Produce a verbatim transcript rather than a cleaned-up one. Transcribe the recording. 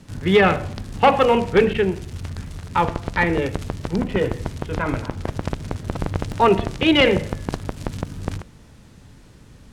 Wir hoffen und wünschen auf eine gute Zusammenarbeit. Und Ihnen